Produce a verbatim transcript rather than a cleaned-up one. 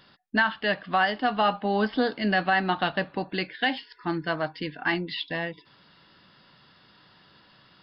Nach Dirk Walter war Bosel in der Weimarer Republik rechtskonservativ eingestellt.